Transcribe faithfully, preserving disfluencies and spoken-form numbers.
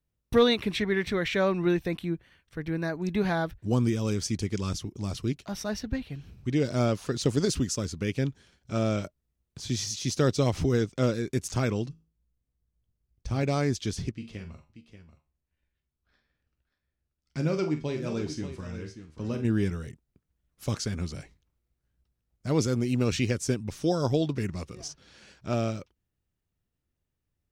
brilliant contributor to our show, and really thank you for doing that. We do have won the L A F C ticket last last week. A slice of bacon. We do. Uh, for, so for this week's slice of bacon, uh, so she, she starts off with uh, it's titled "Tie Dye is Just Hippie Camo." Camo. I know that we played L A F C on Friday, but let me reiterate: fuck San Jose. That was in the email she had sent before our whole debate about this. Yeah. Uh,